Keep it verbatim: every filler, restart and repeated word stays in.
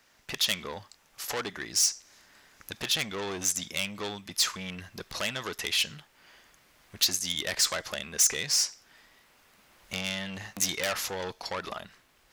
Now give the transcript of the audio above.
pitch angle of four degrees. The pitch angle is the angle between the plane of rotation, which is the xy plane in this case, and the airfoil chord line.